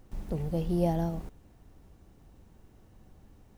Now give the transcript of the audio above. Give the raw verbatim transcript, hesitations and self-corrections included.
ตุ่มก็เฮียแล้ว